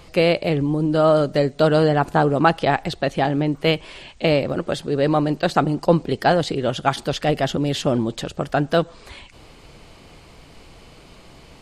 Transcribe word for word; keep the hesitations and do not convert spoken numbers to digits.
que el mundo del toro, de la tauromaquia especialmente, eh, bueno, pues vive momentos también complicados y los gastos que hay que asumir son muchos. Por tanto,